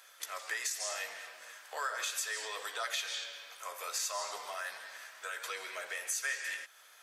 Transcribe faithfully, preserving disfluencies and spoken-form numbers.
a bass line, or I should say, well, a reduction of a song of mine that I play with my band Sveti.